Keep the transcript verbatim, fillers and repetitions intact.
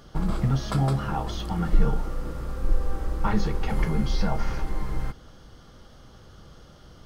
in a small house on a hill. Isaac kept to himself.